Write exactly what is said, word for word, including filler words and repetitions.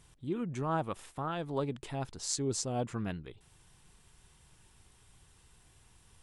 You'd drive a five-legged calf to suicide from envy.